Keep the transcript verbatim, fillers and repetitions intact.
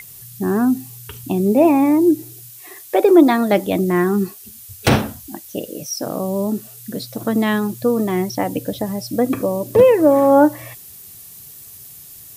No? And then, pwede mo nang lagyan ng, okay, so, gusto ko ng tuna, sabi ko sa husband ko, pero,